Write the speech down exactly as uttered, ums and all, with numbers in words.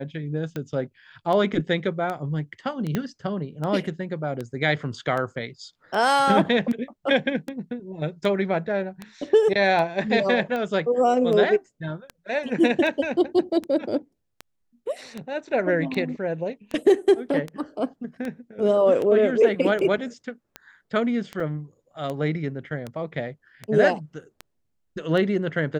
watching this, it's like all I could think about. I'm like, Tony, who's Tony? And all I could think about is the guy from Scarface. Oh, Tony Montana. Yeah, no, and I was like, well, movie. that's now that, that's not very kid friendly. Okay. No, it well, you were saying what? What is t- Tony is from uh, Lady and the Tramp? Okay, and yeah. that the, the Lady and the Tramp.